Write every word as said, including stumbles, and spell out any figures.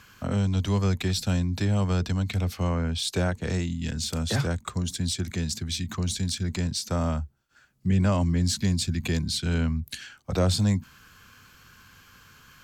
øh, når du har været gæst herinde, det har jo været det, man kalder for øh, stærk A I, altså ja. stærk kunstig intelligens, det vil sige kunstig intelligens, der minder om menneskelig intelligens. Øh, og der er sådan en